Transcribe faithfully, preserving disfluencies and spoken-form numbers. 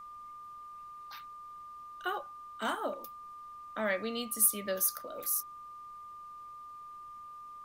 Oh, oh. All right, we need to see those close.